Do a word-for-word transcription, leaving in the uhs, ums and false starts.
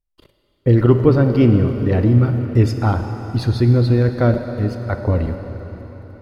El grupo sanguíneo de Arima es A y su signo zodiacal es Acuario.